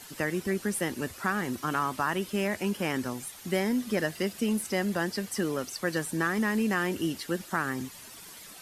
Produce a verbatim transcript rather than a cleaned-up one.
thirty-three percent with Prime on all body care and candles. Then get a fifteen stem bunch of tulips for just nine ninety-nine each with Prime.